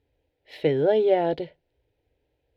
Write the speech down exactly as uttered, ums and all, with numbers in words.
faderhjerte.